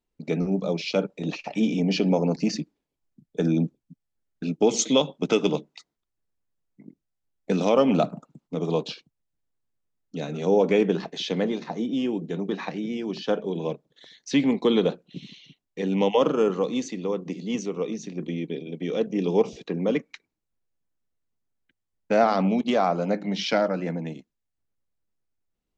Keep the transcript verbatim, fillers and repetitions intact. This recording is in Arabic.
الجنوب او الشرق الحقيقي مش المغناطيسي. البوصله بتغلط، الهرم لا ما بيغلطش. يعني هو جايب الشمالي الحقيقي والجنوبي الحقيقي والشرق والغرب. سيبك من كل ده، الممر الرئيسي اللي هو الدهليز الرئيسي اللي, بي... اللي بيؤدي لغرفة الملك ده عمودي على نجم الشعرة اليمنية.